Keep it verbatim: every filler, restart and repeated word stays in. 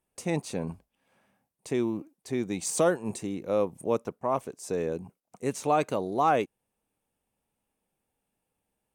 tension to to the certainty of what the prophet said. It's like a light